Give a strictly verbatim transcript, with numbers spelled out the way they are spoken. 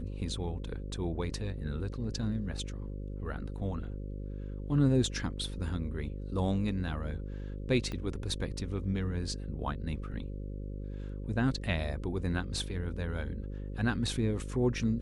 his order to a waiter in a little Italian restaurant around the corner. One of those traps for the hungry, long and narrow, baited with a perspective of mirrors and white napery. Without air, but with an atmosphere of their own, an atmosphere of fraudulent